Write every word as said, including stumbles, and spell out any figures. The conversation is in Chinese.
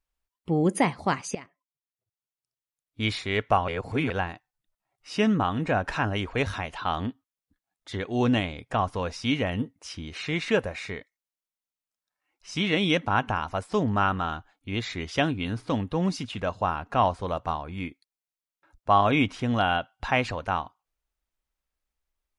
不在话下。一时宝爷回来，先忙着看了一回海棠，至屋内告诉袭人起诗社的事。袭人也把打发宋妈妈与史湘云送东西去的话告诉了宝玉。宝玉听了，拍手道：